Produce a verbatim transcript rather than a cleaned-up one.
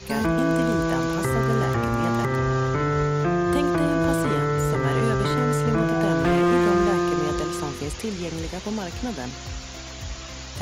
Individanpassade läkemedel. Tänk dig en patient som är överkänslig mot ett ämne i de läkemedel som finns tillgängliga på marknaden.